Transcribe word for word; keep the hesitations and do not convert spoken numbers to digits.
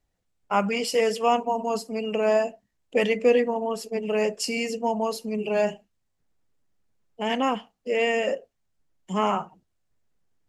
अभी शेजवान मोमोज मिल रहा है, पेरी पेरी मोमोज मिल रहे हैं, चीज मोमोज मिल रहा है है ना ये। हाँ